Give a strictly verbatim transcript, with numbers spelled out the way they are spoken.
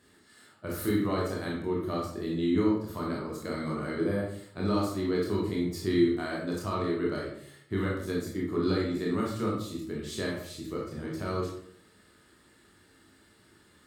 a food writer and broadcaster in New York, to find out what's going on over there. And lastly, we're talking to uh, Natalia Ribay, who represents a group called Ladies in Restaurants. She's been a chef, she's worked in hotels.